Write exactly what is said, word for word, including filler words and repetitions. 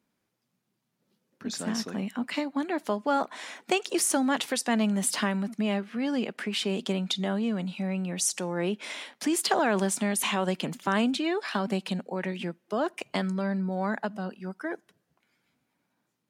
Precisely. Exactly. Okay, wonderful. Well, thank you so much for spending this time with me. I really appreciate getting to know you and hearing your story. Please tell our listeners how they can find you, how they can order your book, and learn more about your group.